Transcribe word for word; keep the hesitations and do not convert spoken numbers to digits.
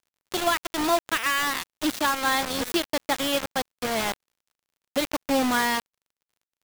كل واحد موقع ان شاء الله يصير التغيير بالحكومه